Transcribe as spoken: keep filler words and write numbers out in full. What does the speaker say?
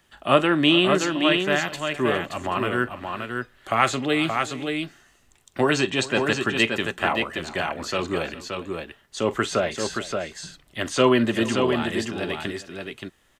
Other means, Other means like that, like through that, a, a monitor, a monitor, possibly, possibly. Or is it just that the predictive that the power predictive has gotten so good, and so good, so precise, so precise, and so individualized, and so individualized that it can that it can